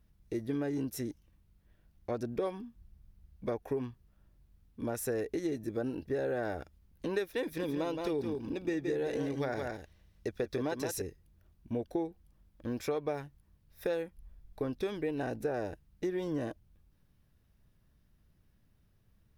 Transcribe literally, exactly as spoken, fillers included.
adwuma yi nti, ɔde dɔm ba kurom ma sɛ ɛyɛ ediban biara a nde finfin mantom ne bebiara enyi hɔ a epɛ tomatese, moko, ntroba, fer, kontombre na adza irinya.